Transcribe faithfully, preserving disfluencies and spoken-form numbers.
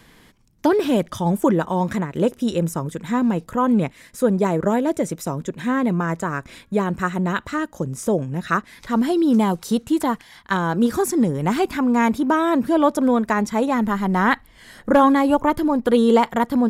ต้นเหตุของฝุ่นละอองขนาดเล็ก พี เอ็ม สองจุดห้า ไมครอนเนี่ยส่วนใหญ่ร้อยละ เจ็ดสิบสองจุดห้า เนี่ยมาจากยานพาหนะภาคขนส่งนะคะทำให้มีแนวคิดที่จะมีข้อเสนอนะให้ทำงานที่บ้านเพื่อลดจำนวนการใช้ยานพาหนะรองนายกรัฐมนตรีและรัฐมน